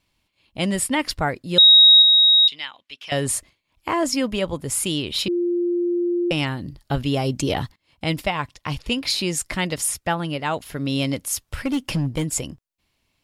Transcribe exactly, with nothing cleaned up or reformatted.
In this next part, you'll Janelle, because as you'll be able to see, she's a fan of the idea. In fact, I think she's kind of spelling it out for me, and it's pretty convincing.